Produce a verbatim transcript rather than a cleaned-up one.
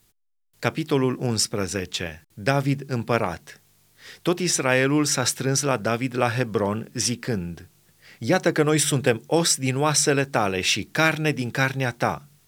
Capitolul unsprezece. David împărat. Tot Israelul s-a strâns la David la Hebron, zicând: Iată că noi suntem os din oasele tale și carne din carnea ta.